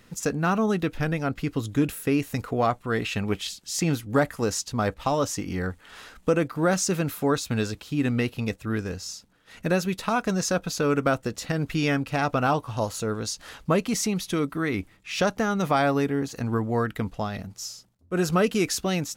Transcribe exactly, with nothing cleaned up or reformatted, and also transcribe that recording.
It's that not only depending on people's good faith and cooperation, which seems reckless to my policy ear, but aggressive enforcement is a key to making it through this. And as we talk in this episode about the ten p.m. cap on alcohol service, Mikey seems to agree. Shut down the violators and reward compliance. But as Mikey explains,